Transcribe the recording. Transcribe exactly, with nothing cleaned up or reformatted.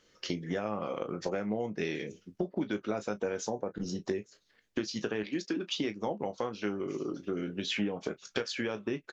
qu'il y a vraiment des, beaucoup de places intéressantes à visiter. Je citerai juste deux petits exemples. Enfin, je, je, je suis en fait persuadé